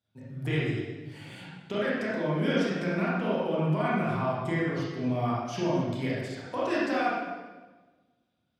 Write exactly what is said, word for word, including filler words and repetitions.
veli. Todettakoon myös, että NATO on vanhaa kerrostumaa suomen kielessä. Otetaan